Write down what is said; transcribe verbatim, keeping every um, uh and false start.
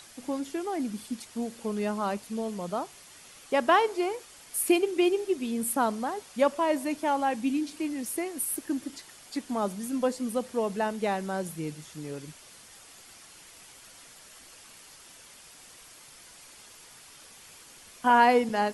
konuşuyorum hani bir hiç bu konuya hakim olmadan. Ya bence senin benim gibi insanlar, yapay zekalar bilinçlenirse sıkıntı çık çıkmaz. Bizim başımıza problem gelmez diye düşünüyorum. Aynen.